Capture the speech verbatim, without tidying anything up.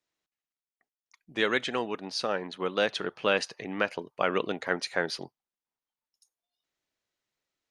The original wooden signs were later replaced in metal by Rutland County Council.